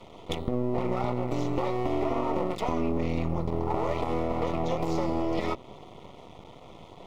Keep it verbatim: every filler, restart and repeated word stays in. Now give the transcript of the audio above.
And I will strike down upon thee with great vengeance and fury.